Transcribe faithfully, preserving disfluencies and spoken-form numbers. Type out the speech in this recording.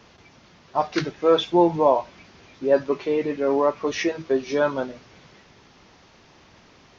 After the First World War, he advocated a repression for Germany.